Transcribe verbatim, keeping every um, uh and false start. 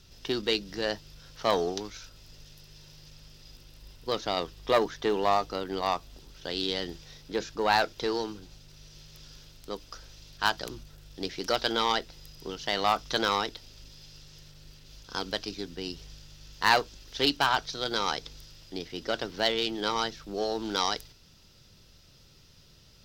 two big uh, foals. Of course, I was close to like and like say, and just go out to them, and look at them, and if you got a night, we'll say like tonight, I'll bet you should be out three parts of the night, and if you got a very nice warm night,